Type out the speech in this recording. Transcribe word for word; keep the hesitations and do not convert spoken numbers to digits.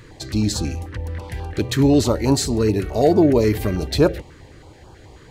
It's D C. The tools are insulated all the way from the tip